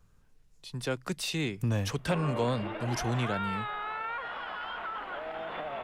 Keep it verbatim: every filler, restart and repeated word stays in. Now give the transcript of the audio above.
진짜 끝이 네. 좋다는 건 너무 좋은 일 아니에요?